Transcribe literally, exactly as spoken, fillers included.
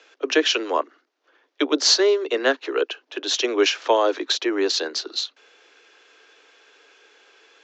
Objection one. It would seem inaccurate to distinguish five exterior senses.